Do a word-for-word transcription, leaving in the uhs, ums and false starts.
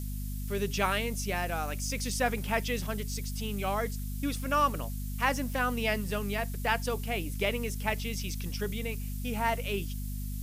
for the Giants. He had uh, like six or seven catches, one hundred sixteen yards. He was phenomenal. Hasn't found the end zone yet, but that's okay. He's getting his catches. He's contributing. He had a